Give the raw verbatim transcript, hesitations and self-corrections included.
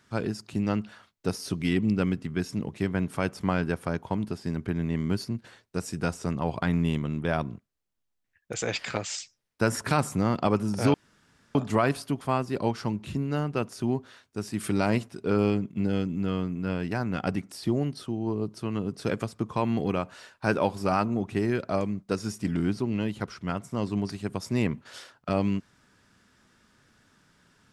ist, Kindern das zu geben, damit die wissen, okay, wenn falls mal der Fall kommt, dass sie eine Pille nehmen müssen, dass sie das dann auch einnehmen werden. Das ist echt krass. Das ist krass, ne? Aber das ist so Ja. drivest du quasi auch schon Kinder dazu, dass sie vielleicht äh, eine, eine, eine, ja, eine Addiktion zu, zu, ne- zu etwas bekommen oder halt auch sagen, okay, ähm, das ist die Lösung, ne? Ich habe Schmerzen, also muss ich etwas nehmen. Ähm,